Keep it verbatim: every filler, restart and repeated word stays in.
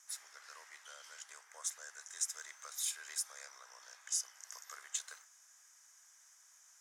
smo garderobi, da naš del posla je, da te stvari pač resno jemljemo, ne, mislim, po prvi četrti.